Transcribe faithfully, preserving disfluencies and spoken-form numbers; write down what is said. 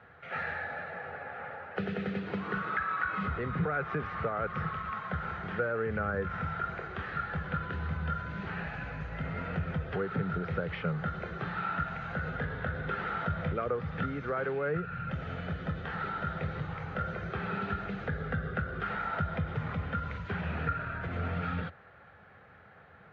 Impressive start. Very nice. Whip into the section. A lot of speed right away.